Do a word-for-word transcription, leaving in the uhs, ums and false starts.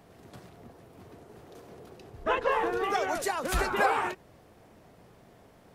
Watch out! Stick back!